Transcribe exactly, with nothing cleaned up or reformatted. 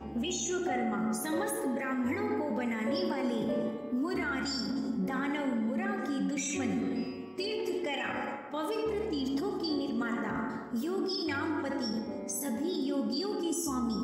विश्वकर्मा समस्त ब्राह्मणों को बनाने वाले मुरारी दानव मुरा की दुश्मन, तीर्थकरा पवित्र तीर्थों की निर्माता, योगी नामपति सभी योगियों के स्वामी,